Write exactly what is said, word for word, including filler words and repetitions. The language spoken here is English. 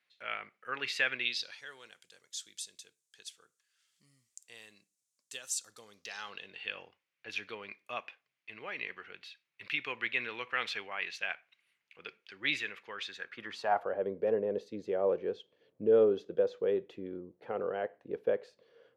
um, early seventies, a heroin epidemic sweeps into Pittsburgh. Mm. And deaths are going down in the Hill as they're going up in white neighborhoods. And people begin to look around and say, why is that? Well, the, the reason, of course, is that Peter Safar, having been an anesthesiologist, knows the best way to counteract the effects